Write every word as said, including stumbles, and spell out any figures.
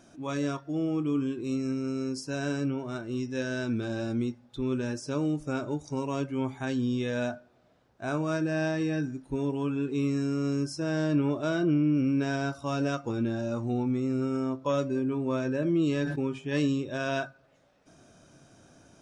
ويقول الإنسان أإذا ما مت لسوف أخرج حيا أولا يذكر الإنسان أنا خلقناه من قبل ولم يك شيئا